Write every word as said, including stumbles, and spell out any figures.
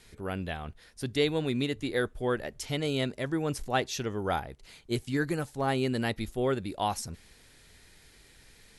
rundown. So day one, we meet at the airport at ten a.m. Everyone's flight should have arrived. If you're going to fly in the night before, that'd be awesome.